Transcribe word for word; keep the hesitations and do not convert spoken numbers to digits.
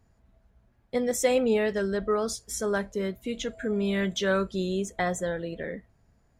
In the same year, the Liberals selected future Premier Joe Ghiz as their leader.